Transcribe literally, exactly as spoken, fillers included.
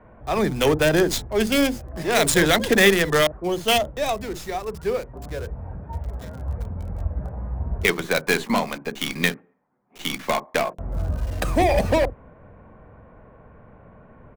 I don't even know what that is. Are you serious? Yeah, I'm serious. I'm Canadian, bro. What's that? Yeah, I'll do a shot. Let's do it. Let's get it. It was at this moment that he knew. He fucked up.